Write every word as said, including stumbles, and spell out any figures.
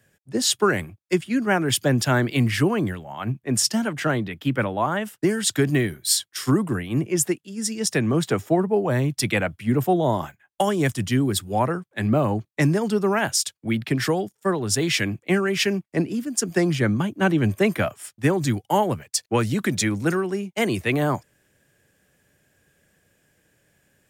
This spring, if you'd rather spend time enjoying your lawn instead of trying to keep it alive, there's good news. TruGreen is the easiest and most affordable way to get a beautiful lawn. All you have to do is water and mow, and they'll do the rest. Weed control, fertilization, aeration, and even some things you might not even think of. They'll do all of it, while you can do literally anything else.